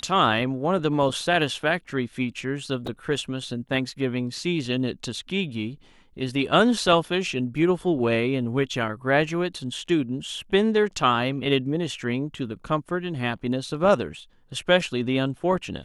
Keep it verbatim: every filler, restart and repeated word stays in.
time, one of the most satisfactory features of the Christmas and Thanksgiving season at Tuskegee is the unselfish and beautiful way in which our graduates and students spend their time in administering to the comfort and happiness of others, especially the unfortunate.